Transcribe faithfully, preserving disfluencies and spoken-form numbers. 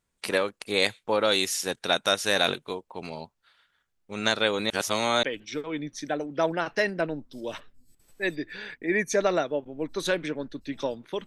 Creo que es por hoy. Si se trata de hacer algo como una reunión. Sono- Peggio, inizi da, da una tenda non tua. Quindi inizia da là, proprio molto semplice con tutti i comfort.